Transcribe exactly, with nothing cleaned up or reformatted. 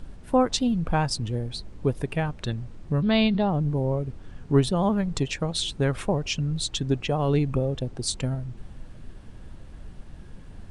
Fourteen passengers, with the captain, remained on board, resolving to trust their fortunes to the jolly boat at the stern.